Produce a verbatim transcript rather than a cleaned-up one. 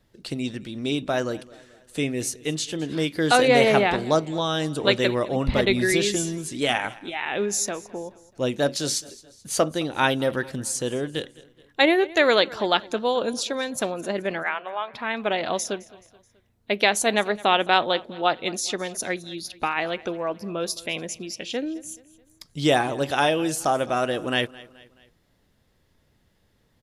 can either be made by like famous instrument makers, oh, and yeah, they yeah, have yeah. bloodlines, or like they the were owned pedigrees. by musicians. Yeah. Yeah, it was so cool. Like, that's just something I never considered. I knew that there were, like, collectible instruments and ones that had been around a long time, but I also, I guess I never thought about, like, what instruments are used by, like, the world's most famous musicians. Yeah, like, I always thought about it when I